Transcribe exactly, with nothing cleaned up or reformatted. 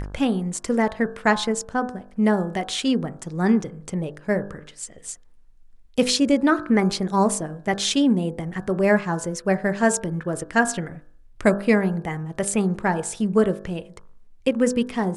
pains to let her precious public know that she went to London to make her purchases. If she did not mention also that she made them at the warehouses where her husband was a customer, procuring them at the same price he would have paid, it was because